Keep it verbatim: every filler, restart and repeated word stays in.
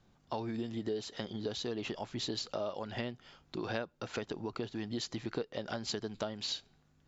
Our union leaders and industrial relations officers are on hand to help affected workers during these difficult and uncertain times.